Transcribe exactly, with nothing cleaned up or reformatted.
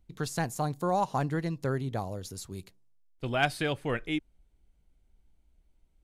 percent, selling for one hundred thirty dollars this week. The last sale for an eight